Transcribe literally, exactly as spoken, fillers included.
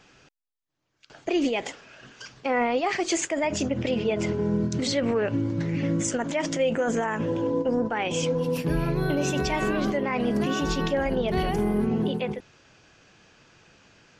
Привет. Я хочу сказать тебе привет, вживую, смотря в твои глаза, улыбаясь. Но сейчас между нами тысячи километров, и это...